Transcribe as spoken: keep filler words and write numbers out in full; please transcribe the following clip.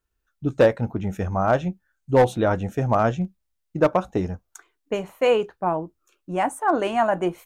do técnico de enfermagem, do auxiliar de enfermagem e da parteira. Perfeito, Paulo. E essa lei, ela define